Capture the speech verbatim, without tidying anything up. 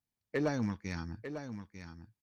إلى يوم القيامة إلى يوم القيامة